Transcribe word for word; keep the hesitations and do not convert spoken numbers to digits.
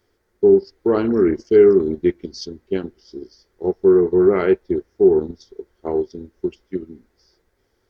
Both primary Fairleigh Dickinson campuses offer a variety of forms of housing for students.